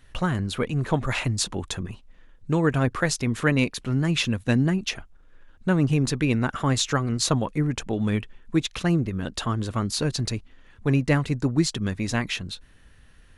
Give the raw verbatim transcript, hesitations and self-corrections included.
plans were incomprehensible to me, nor had I pressed him for any explanation of their nature, knowing him to be in that high-strung and somewhat irritable mood which claimed him at times of uncertainty, when he doubted the wisdom of his actions.